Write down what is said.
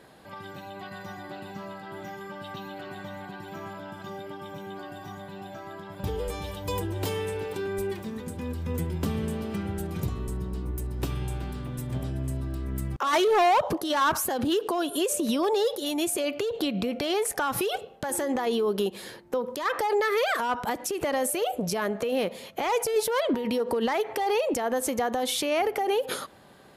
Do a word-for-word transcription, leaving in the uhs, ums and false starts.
I hope कि आप सभी को इस यूनिक इनिशिएटिव की डिटेल्स काफ़ी पसंद आई होगी। तो क्या करना है आप अच्छी तरह से जानते हैं। एज यूजुअल वीडियो को लाइक करें, ज़्यादा से ज़्यादा शेयर करें